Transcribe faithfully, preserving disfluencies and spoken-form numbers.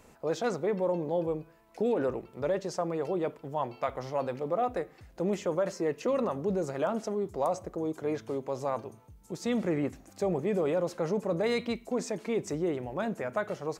лише з вибором новим кольору. До речі, саме його я б вам також радив вибирати, тому що версія чорна буде з глянцевою пластиковою кришкою позаду. Усім привіт! В цьому відео я розкажу про деякі косяки цієї моменти, а також розкажу